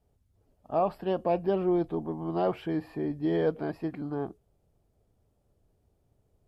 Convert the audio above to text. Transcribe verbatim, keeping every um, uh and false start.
Австрия поддерживает упоминавшиеся идеи относительно